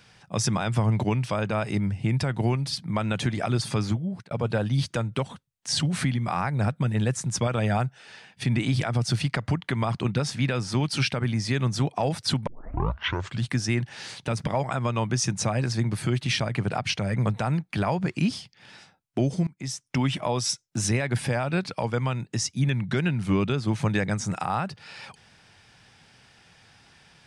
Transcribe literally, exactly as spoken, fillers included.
Aus dem einfachen Grund, weil da im Hintergrund man natürlich alles versucht, aber da liegt dann doch zu viel im Argen. Da hat man in den letzten zwei, drei Jahren, finde ich, einfach zu viel kaputt gemacht und das wieder so zu stabilisieren und so aufzubauen, wirtschaftlich gesehen, das braucht einfach noch ein bisschen Zeit. Deswegen befürchte ich, Schalke wird absteigen. Und dann glaube ich, Bochum ist durchaus sehr gefährdet, auch wenn man es ihnen gönnen würde, so von der ganzen Art.